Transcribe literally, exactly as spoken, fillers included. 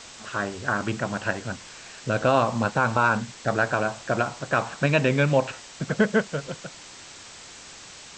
ไทยอ่าบินกลับมาไทยก่อนแล้วก็มาสร้างบ้านกลับแล้วกลับแล้วกลับแล้วกลับไม่งั้นเดี๋ยวเงินหมด